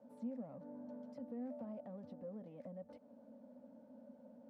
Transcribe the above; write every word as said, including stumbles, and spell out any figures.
Zero. To verify eligibility and obtain